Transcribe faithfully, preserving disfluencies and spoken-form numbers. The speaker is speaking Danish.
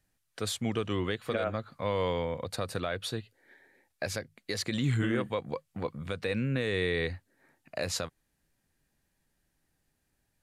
der smutter du væk fra ja. Danmark og, og tager til Leipzig. Altså, jeg skal lige høre, mm. hvor, hvor, hvordan... Øh, altså...